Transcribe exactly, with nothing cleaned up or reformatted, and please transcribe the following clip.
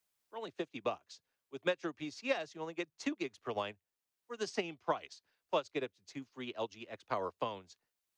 for only fifty bucks. With Metro P C S, you only get two gigs per line for the same price. Plus, get up to two free L G X Power phones